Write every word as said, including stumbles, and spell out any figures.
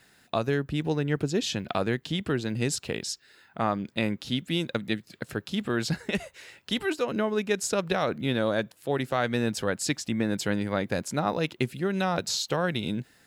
other people in your position, other keepers in his case. Um, and keeping for keepers, keepers don't normally get subbed out, you know, at forty-five minutes or at sixty minutes or anything like that. It's not like if you're not starting